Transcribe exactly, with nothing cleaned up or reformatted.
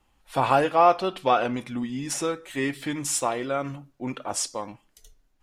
Verheiratet war er mit Luise Gräfin Seilern und Aspang.